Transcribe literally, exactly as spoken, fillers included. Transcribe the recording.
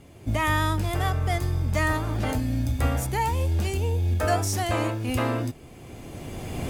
Down and up and down and stay the same.